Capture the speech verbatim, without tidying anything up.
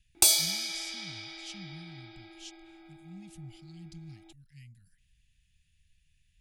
She merely blushed, and only from high delight or anger.